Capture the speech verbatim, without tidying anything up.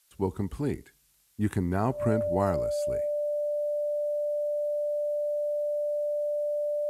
will complete. You can now print wirelessly.